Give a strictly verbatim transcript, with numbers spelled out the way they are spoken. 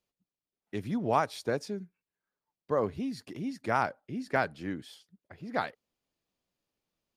if you watch Stetson, bro, he's he's got he's got juice. He's got